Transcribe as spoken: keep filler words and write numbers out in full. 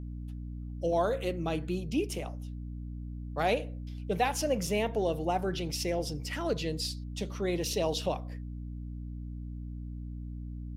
or it might be detailed, right? You know, that's an example of leveraging sales intelligence to create a sales hook.